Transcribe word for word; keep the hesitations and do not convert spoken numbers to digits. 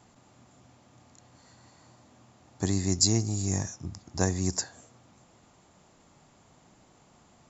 приведение давид